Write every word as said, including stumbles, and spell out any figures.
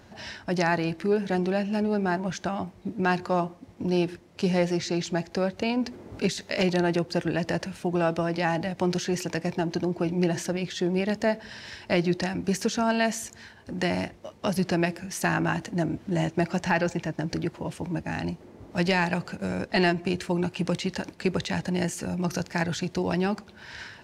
A gyár épül rendületlenül, már most a márka név kihelyezése is megtörtént, és egyre nagyobb területet foglal be a gyár, de pontos részleteket nem tudunk, hogy mi lesz a végső mérete. Egy üzem biztosan lesz, de az ütemek számát nem lehet meghatározni, tehát nem tudjuk, hol fog megállni. A gyárak en em pét fognak kibocsátani, ez magzatkárosító anyag.